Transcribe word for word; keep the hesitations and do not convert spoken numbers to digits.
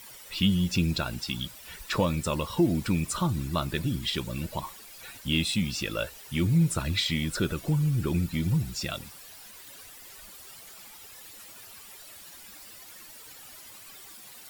披荆斩棘，创造了厚重灿烂的历史文化，也续写了永载史册的光荣与梦想。